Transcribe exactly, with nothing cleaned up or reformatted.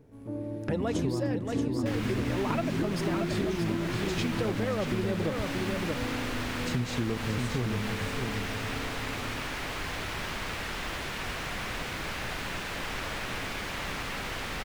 And like you said, like you said, a lot of it comes down to Chito Vera being able to, being able to. 清晰了，没错了。